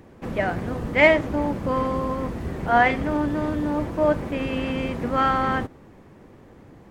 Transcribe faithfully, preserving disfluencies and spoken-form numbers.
Ďano desnuko, aj no no no poti dva.